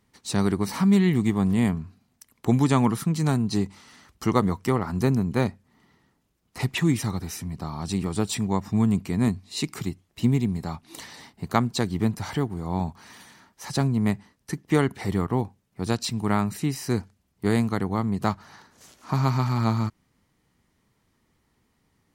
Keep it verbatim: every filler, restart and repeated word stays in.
자, 그리고 삼일육이 번님, 본부장으로 승진한 지 불과 몇 개월 안 됐는데 대표이사가 됐습니다. 아직 여자친구와 부모님께는 시크릿, 비밀입니다. 깜짝 이벤트 하려고요. 사장님의 특별 배려로 여자친구랑 스위스 여행 가려고 합니다. 하하하하하.